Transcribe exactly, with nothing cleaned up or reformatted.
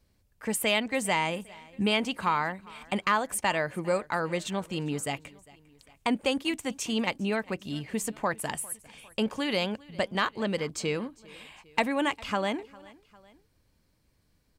Chrisanne Grisey, Mandy Carr, and Alex Fetter, who wrote our original theme music. And thank you to the team at New York Wiki who supports us, including, but not limited to, everyone at Kellen,